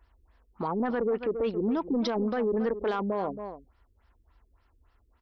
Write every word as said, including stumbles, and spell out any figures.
மாணவர்கள் கிட்ட இன்னும் கொஞ்சம் அன்பா இருந்திருக்கலாமோ?